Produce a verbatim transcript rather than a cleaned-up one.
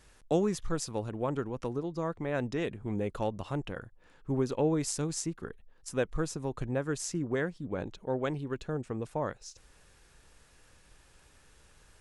Always Percival had wondered what the little dark man did whom they called the Hunter, who was always so secret, so that Percival could never see where he went or when he returned from the forest.